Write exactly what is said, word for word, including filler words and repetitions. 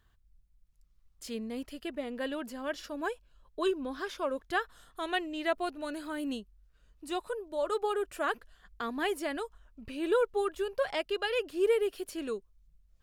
চেন্নাই থেকে ব্যাঙ্গালোর যাওয়ার সময় ওই মহাসড়কটা আমার নিরাপদ মনে হয়নি, যখন বড় বড় ট্রাক আমায় যেন ভেলোর পর্যন্ত একেবারে ঘিরে রেখেছিল।